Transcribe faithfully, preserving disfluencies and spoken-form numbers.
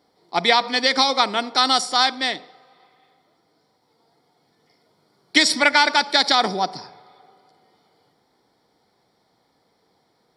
अभी आपने देखा होगा ननकाना साहिब में किस प्रकार का अत्याचार हुआ था।